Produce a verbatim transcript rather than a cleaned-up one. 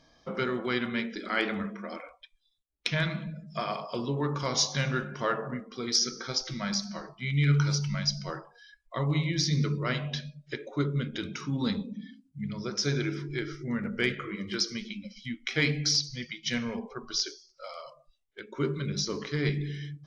a better way to make the item a product? Can uh, a lower cost standard part replace a customized part? Do you need a customized part? Are we using the right equipment and tooling? You know, let's say that if, if we're in a bakery and just making a few cakes, maybe general purpose uh, equipment is okay.